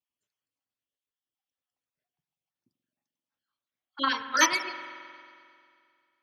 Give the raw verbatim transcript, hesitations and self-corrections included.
Hi, my name